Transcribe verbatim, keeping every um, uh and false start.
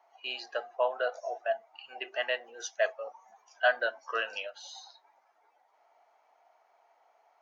He is the founder of an independent newspaper, London Green News.